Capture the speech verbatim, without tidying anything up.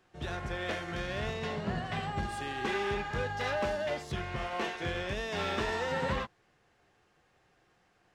Bien t'aimer, s'il peut te supporter.